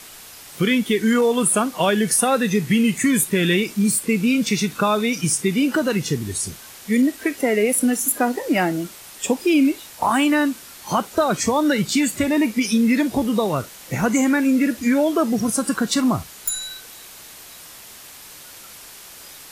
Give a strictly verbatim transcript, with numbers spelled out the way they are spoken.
Frink'e üye olursan aylık sadece bin iki yüz T L'ye istediğin çeşit kahveyi istediğin kadar içebilirsin. Günlük kırk T L'ye sınırsız kahve mi yani? Çok iyiymiş. Aynen. Hatta şu anda iki yüz T L'lik bir indirim kodu da var. E hadi hemen indirip üye ol da bu fırsatı kaçırma.